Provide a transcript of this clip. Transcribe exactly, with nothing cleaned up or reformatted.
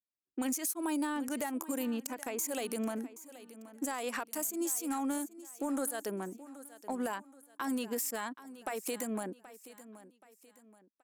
मोनसे समायना गोदान घुरिनि थाखाय सोलायदोंमोन जाय हाप्तासेनि सिङावनो बन्द जादोंमोन अब्ला आंनि गोसोआ बायफ्लेदोंमोन